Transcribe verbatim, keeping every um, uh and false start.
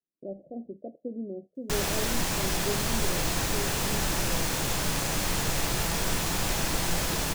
La France est absolument souveraine dans le domaine de la sécurité nucléaire.